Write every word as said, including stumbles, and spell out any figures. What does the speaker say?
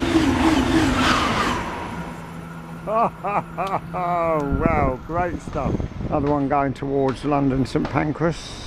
Oh, wow, great stuff. Another one going towards London St Pancras.